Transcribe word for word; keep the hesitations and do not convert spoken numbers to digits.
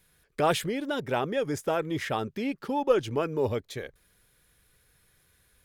કાશ્મીરના ગ્રામ્ય વિસ્તારની શાંતિ ખૂબ જ મનમોહક છે.